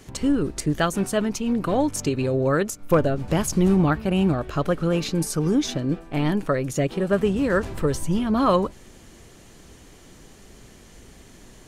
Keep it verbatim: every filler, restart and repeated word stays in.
two two thousand seventeen Gold Stevie Awards for the Best New Marketing or Public Relations Solution and for Executive of the Year for C M O